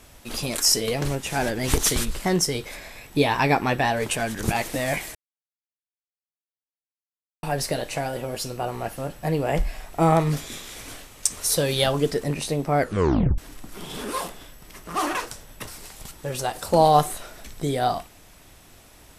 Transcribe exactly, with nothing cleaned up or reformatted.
you can't see. I'm going to try to make it so you can see. Yeah, I got my battery charger back there. I just got a Charlie horse in the bottom of my foot. Anyway, um, so yeah, we'll get to the interesting part. There's that cloth, the, uh,